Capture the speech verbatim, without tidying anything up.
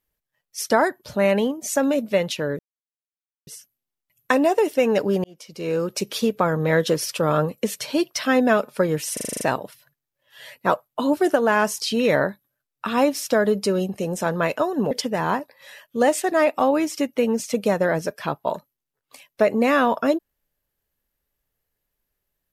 Start planning some adventures. Another thing that we need to do to keep our marriages strong is take time out for yourself. Now, over the last year, I've started doing things on my own. More to that, Les and I always did things together as a couple. But now I'm